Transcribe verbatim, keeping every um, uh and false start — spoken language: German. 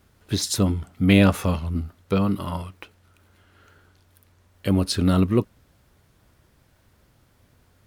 bis zum mehrfachen Burnout, emotionale Blockade.